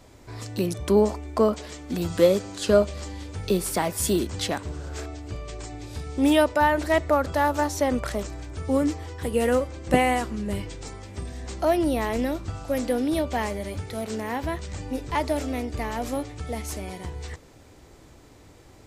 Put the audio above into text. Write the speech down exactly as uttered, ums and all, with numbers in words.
il turco, libeccio e salsiccia. Mio padre portava sempre un regalo per me. Ogni anno, quando mio padre tornava, mi addormentavo la sera.